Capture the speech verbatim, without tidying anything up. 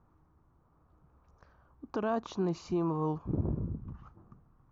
утраченный символ